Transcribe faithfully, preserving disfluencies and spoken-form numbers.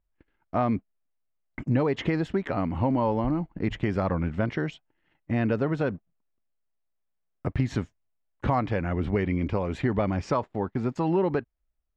Um, no H K this week. Um, Homo Alono. H K's out on adventures. And uh, there was a, a piece of content I was waiting until I was here by myself for, because it's a little bit